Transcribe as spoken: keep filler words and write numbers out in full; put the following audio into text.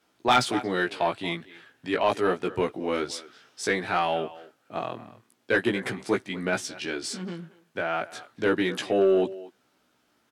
last week when we were talking, the author of the book was saying how um, they're getting conflicting messages, mm-hmm. that they're being told